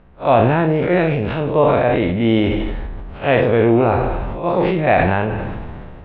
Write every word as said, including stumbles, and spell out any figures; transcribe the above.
ก่อนหน้านี้ก็ยังเห็นทำตัวอะไรดีใครจะไปรู้ล่ะว่าเขาคิดแบบนั้น